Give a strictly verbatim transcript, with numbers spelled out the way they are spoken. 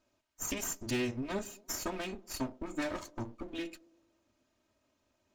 Six des neuf sommets sont ouverts au public.